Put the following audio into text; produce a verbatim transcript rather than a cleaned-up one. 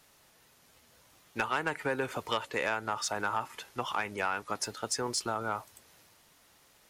Nach einer Quelle verbrachte er nach seiner Haft noch ein Jahr im Konzentrationslager.